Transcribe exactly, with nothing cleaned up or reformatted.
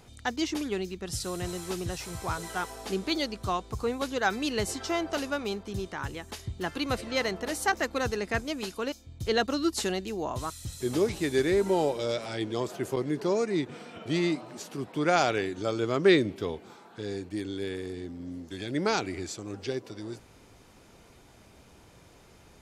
a dieci milioni di persone nel duemilacinquanta. L'impegno di Coop coinvolgerà milleseicento allevamenti in Italia. La prima filiera interessata è quella delle carni avicole e la produzione di uova. E noi chiederemo eh, ai nostri fornitori di strutturare l'allevamento eh, delle, degli animali che sono oggetto di questo